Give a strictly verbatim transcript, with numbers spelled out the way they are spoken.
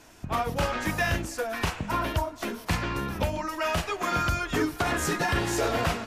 I want you dancer, I want you all around the world, you fancy dancer.